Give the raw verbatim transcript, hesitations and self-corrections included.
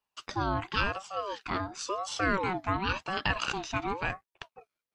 Clwr cerdd unigol sy'n sôn am brofiadau erchyll ar y web.